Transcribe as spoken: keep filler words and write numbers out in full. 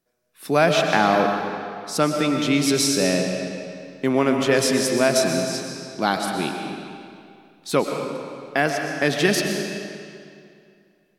flesh out something Jesus said in one of Jesse's lessons last week. So, as, as Jesse...